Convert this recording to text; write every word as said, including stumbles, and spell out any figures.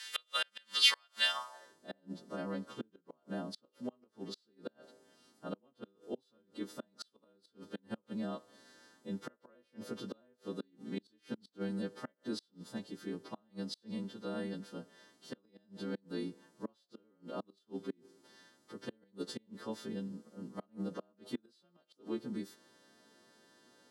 but they're members right now, and they are included right now, so it's wonderful to see that. And I want to also give thanks for those who have been helping out in preparation for today, for the musicians doing their practice, and thank you for your playing and singing today, and for Kellyanne doing the roster, and others who will be preparing the tea and coffee and, and running the barbecue. There's so much that we can be